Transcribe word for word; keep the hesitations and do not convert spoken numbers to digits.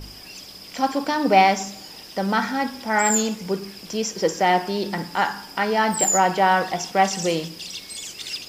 Choa Chu Kang West, the Mahaprajna Buddhist Society and Ayer Rajah Expressway.